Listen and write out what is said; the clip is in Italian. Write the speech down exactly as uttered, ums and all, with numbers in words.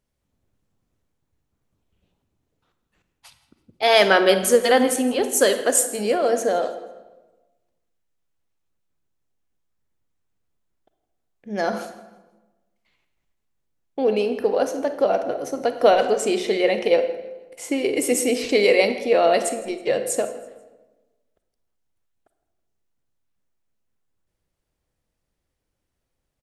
Eh, ma mezz'ora di singhiozzo è fastidioso. No, un incubo, sono d'accordo, sono d'accordo, sì, scegliere anche io. Sì, sì, sì, scegliere anch'io il singhiozzo.